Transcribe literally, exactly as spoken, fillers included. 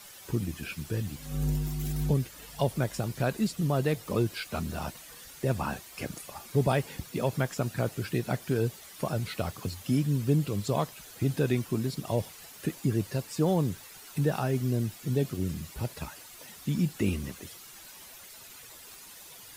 politischen Berlin. Und Aufmerksamkeit ist nun mal der Goldstandard der Wahlkämpfer. Wobei die Aufmerksamkeit besteht aktuell vor allem stark aus Gegenwind und sorgt hinter den Kulissen auch für Irritation in der eigenen, in der Grünen Partei. Die Idee nämlich,